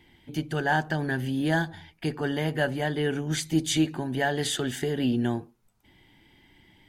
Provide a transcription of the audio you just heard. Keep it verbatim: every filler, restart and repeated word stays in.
intitolata una via che collega viale Rustici con viale Solferino.